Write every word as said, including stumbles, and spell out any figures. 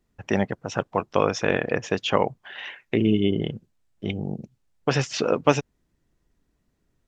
tiene que pasar por todo ese, ese show. Y, y pues, es, pues